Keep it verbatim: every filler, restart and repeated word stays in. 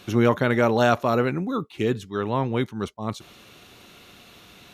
because we all kind of got a laugh out of it. And we're kids. We're a long way from responsibility.